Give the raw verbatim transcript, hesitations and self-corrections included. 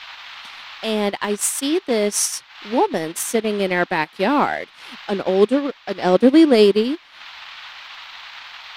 And I see this woman sitting in our backyard, an older, an elderly lady.